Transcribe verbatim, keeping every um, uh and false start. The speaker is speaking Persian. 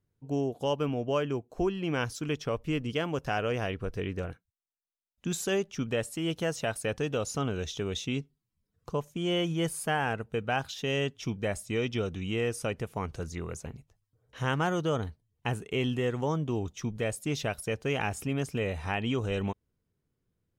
و قاب موبایل و کلی محصول چاپی دیگه هم با طرحهای هری پاتری دارن. دوست دارید چوب دستی یکی از شخصیت‌های داستان رو داشته باشید؟ کافیه یه سر به بخش چوب دستی‌های جادویی سایت فانتازیو بزنید. همه رو دارن. از الدرواند و چوب دستی شخصیت‌های اصلی مثل هری و هرمیونه